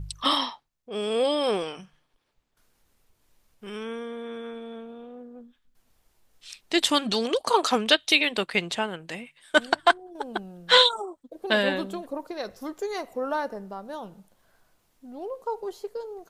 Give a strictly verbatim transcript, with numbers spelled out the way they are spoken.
오, 음. 근데 전 눅눅한 감자튀김도 괜찮은데. 음. 어, 근데 저도 좀 네. 그렇긴 해요. 둘 중에 골라야 된다면 눅눅하고 식은